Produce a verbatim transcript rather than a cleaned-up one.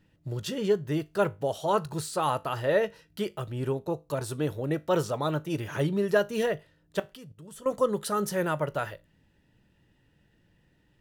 मुझे यह देखकर बहुत गुस्सा आता है कि अमीरों को कर्ज में होने पर ज़मानती रिहाई मिल जाती है, जबकि दूसरों को नुकसान सहना पड़ता है।